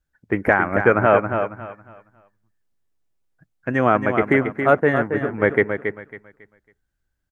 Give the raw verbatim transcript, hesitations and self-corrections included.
tình cảm nó cho nó hợp. Thế nhưng mà mấy cái phim ơ thế là ví dụ mấy cái